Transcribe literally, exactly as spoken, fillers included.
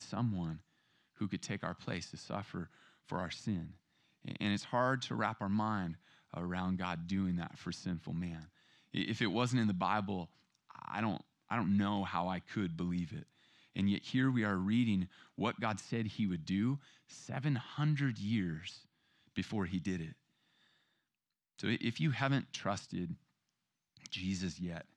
someone who could take our place to suffer for our sin. And it's hard to wrap our mind around God doing that for sinful man. If it wasn't in the Bible, I don't, I don't know how I could believe it. And yet here we are reading what God said he would do seven hundred years before he did it. So if you haven't trusted Jesus yet,